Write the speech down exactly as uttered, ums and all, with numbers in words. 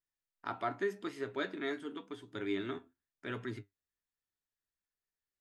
Aparte, pues si se puede tener el sueldo, pues súper bien, ¿no? Pero principalmente